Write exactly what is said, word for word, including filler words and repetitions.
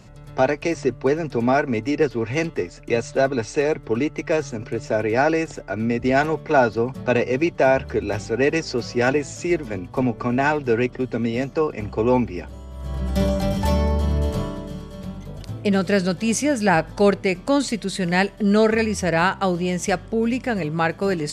para que se puedan tomar medidas urgentes y establecer políticas empresariales a mediano plazo para evitar que las redes sociales sirvan como canal de reclutamiento en Colombia. En otras noticias, la Corte Constitucional no realizará audiencia pública en el marco del